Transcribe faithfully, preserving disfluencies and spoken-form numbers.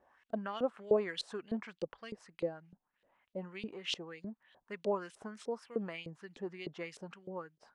A knot of warriors soon entered the place again. In reissuing, they bore the senseless remains into the adjacent woods.